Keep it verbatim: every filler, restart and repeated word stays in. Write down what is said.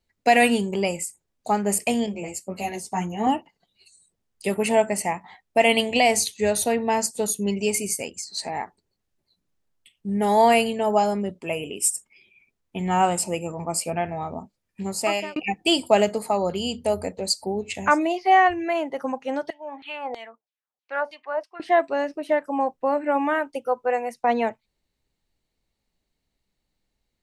pero en inglés, cuando es en inglés, porque en español yo escucho lo que sea, pero en inglés yo soy más dos mil dieciséis, o sea, no he innovado mi playlist en nada de eso de que con canciones nuevas. No Porque sé, a ti, ¿cuál es tu favorito que tú a escuchas? mí realmente como que no tengo un género, pero si puedo escuchar, puedo escuchar como pop romántico, pero en español.